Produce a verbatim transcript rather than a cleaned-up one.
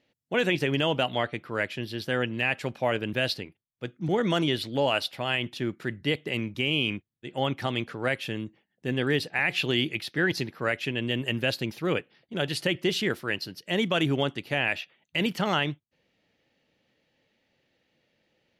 One of the things that we know about market corrections is they're a natural part of investing, but more money is lost trying to predict and game the oncoming correction than there is actually experiencing the correction and then investing through it. You know, just take this year, for instance. Anybody who went to cash anytime